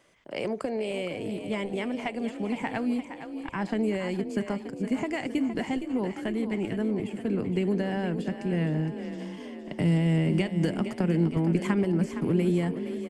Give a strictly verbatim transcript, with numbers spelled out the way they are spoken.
ممكن يعني يعمل حاجة مش مريحة قوي عشان ي- يبسطك. دي حاجة أكيد حلوة وتخلي البني آدم يشوف اللي قدامه ده بشكل آه، جد أكتر، إنه بيتحمل مسؤولية.